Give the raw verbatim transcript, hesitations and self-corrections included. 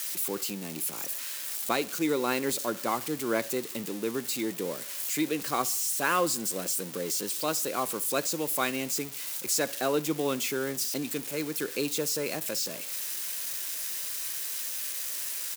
fourteen ninety-five. Bite Clear aligners are doctor-directed and delivered to your door. Treatment costs thousands less than braces, plus they offer flexible financing, accept eligible insurance, and you can pay with your H S A F S A.